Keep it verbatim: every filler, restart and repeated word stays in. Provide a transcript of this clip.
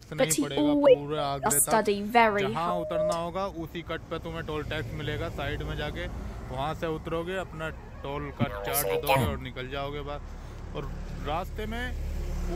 but he always study very hard. जहाँ उतरना होगा उसी कट पे तुम्हें टोल टैक्स मिलेगा, साइड में जाके वहाँ से उतरोगे, अपना टोल का चार्ज दोगे और निकल जाओगे बस। और रास्ते में